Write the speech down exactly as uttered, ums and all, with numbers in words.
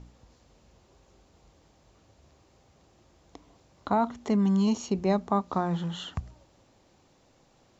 как ты мне себя покажешь